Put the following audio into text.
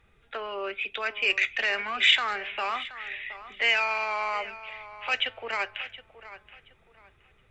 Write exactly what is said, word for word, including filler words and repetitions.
situație extremă șansa de a face curat.